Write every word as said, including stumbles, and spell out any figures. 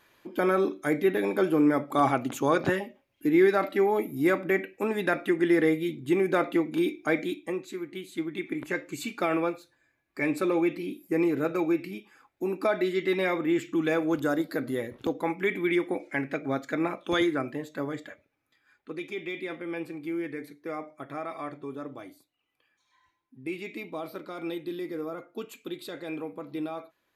Channel I T technical zone में आपका हार्दिक स्वागत है। प्रिय विद्यार्थियों, ये अपडेट उन विद्यार्थियों के लिए रहेगी जिन विद्यार्थियों की I T N C we T C we T परीक्षा किसी कारणवश कैंसिल हो गई थी, यानी रद्द हो गई थी। उनका डी जी टी ने अब रीशेड्यूल है वो जारी कर दिया है। तो कंप्लीट वीडियो को एंड तक वॉच करना। तो आइए जानते हैं स्टेप बाय स्टेप। तो देखिए, डेट यहाँ पे मेंशन की हुई है, देख सकते हो आप, अठारह आठ दो हज़ार बाईस। डी जी टी भारत सरकार नई दिल्ली के द्वारा कुछ परीक्षा केंद्रों पर दिनांक